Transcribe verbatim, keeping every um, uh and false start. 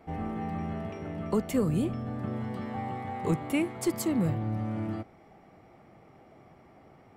오트 오일, 오트 추출물.